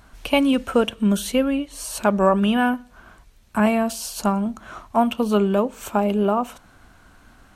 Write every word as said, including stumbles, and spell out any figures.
Can you put Musiri Subramania Iyer's song onto the Lo-Fi Love?